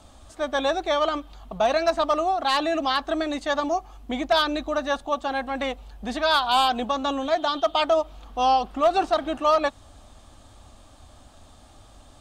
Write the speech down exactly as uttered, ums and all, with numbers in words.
లేదు, కేవలం బహిరంగ సభలు ర్యాలీలు మాత్రమే నిషేధము, మిగతా అన్ని కూడా చేసుకోవచ్చు అనేటువంటి దిశగా ఆ నిబంధనలు ఉన్నాయి. దాంతోపాటు క్లోజ్డ్ సర్క్యూట్లో